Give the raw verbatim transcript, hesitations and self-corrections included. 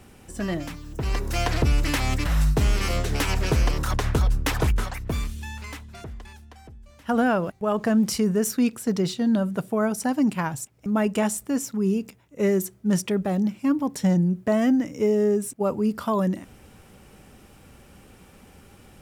afternoon. Hello, welcome to this week's edition of the four oh seven Cast. My guest this week is Mister Ben Hambleton. Ben is what we call an